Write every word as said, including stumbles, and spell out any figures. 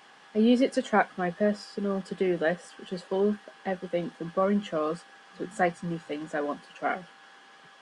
I use it to track my personal to-do list, which is full of everything from boring chores to exciting new things I want to try.